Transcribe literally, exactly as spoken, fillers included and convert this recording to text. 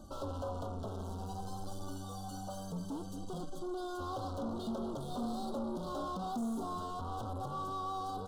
Titikna minggir saran